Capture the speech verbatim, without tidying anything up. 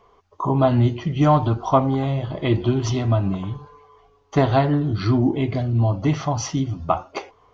Comme un étudiant de première et deuxième année, Terrell joue également defensive back.